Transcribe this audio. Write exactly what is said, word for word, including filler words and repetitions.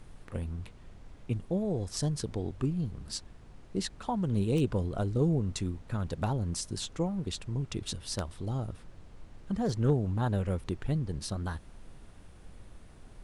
in all sensible beings, is commonly able alone to counterbalance the strongest motives of self-love, and has no manner of dependence on that